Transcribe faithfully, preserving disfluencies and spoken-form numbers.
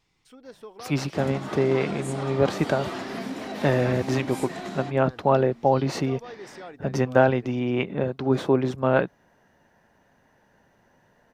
fisicamente in un'università, eh, ad esempio con la mia attuale policy aziendale di eh, due soli smart